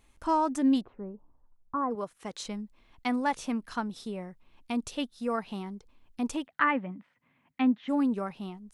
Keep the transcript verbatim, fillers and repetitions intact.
Call Dmitri. I will fetch him, and let him come here, and take your hand, and take Ivan's, and join your hands.